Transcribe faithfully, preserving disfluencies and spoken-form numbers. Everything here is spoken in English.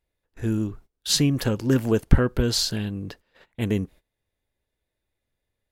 who seem to live with purpose and and in